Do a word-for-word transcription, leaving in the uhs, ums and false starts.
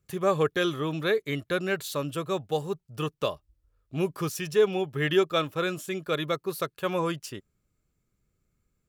ଥିବା ହୋଟେଲ ରୁମରେ ଇଣ୍ଟରନେଟ ସଂଯୋଗ ବହୁତ ଦ୍ରୁତ। ମୁଁ ଖୁସି ଯେ ମୁଁ ଭିଡିଓ କନଫରେନ୍ସିଂ କରିବାକୁ ସକ୍ଷମ ହୋଇଛି।